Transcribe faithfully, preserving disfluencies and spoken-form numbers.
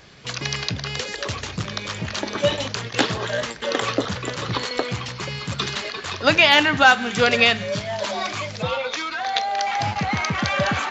Look at Ender Blossom joining in.